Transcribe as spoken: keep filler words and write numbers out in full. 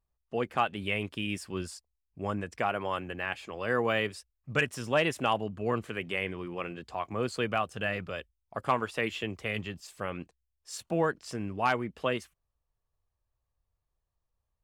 Boycott the Yankees was one that's got him on the national airwaves. But it's his latest novel, Born for the Game, that we wanted to talk mostly about today. But our conversation tangents from sports and why we play